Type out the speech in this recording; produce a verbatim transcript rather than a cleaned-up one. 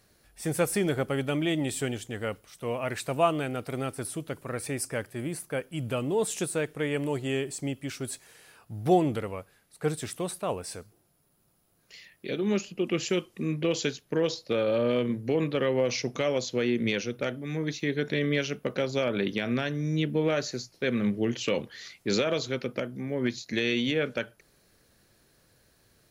Сенсацыйнага паведамлення сённяшняга, што арыштаваная на трынаццаць сутак прарасійская актывістка і даносчыца, як пра яе многія СМІ пішуць, Бондарова. Скажыце, што сталася? Я думаю, что тут все досыць проста. Бондарова шукала свае межы, так бы мовіць, і гэтыя межы показалі. Яна не была сістэмным гульцом. І зараз гэта, так бы мовіць, для яе так